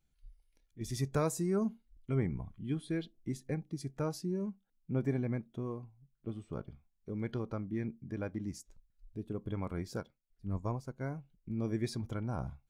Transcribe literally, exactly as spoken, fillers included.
Y si, si está vacío, lo mismo. User is empty, si está vacío, no tiene elementos los usuarios. Es un método también de la plist. De hecho, lo podemos revisar. Si nos vamos acá, no debiese mostrar nada.